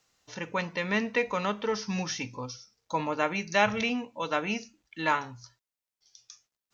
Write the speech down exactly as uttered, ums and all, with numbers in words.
frecuentemente con otros músicos, como David Darling o David Lanz.